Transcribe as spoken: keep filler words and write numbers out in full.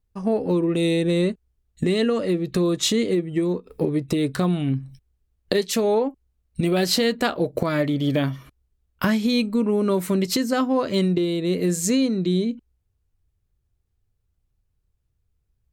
aho orurere rero ebitookye ebyo obiteekamu ekyo nibakyeta okwaririra. Ahaiguru nofundikizaho endeere ezindi